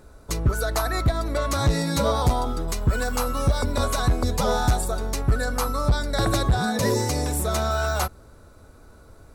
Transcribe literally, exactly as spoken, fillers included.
Usakani kambe mailo Mene Mungu wanga zanipasa Mene Mungu wanga zadalisa